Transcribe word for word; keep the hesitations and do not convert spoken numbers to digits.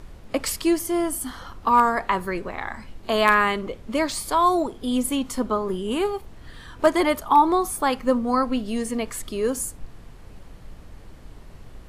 Excuses are everywhere, and they're so easy to believe, but then it's almost like the more we use an excuse,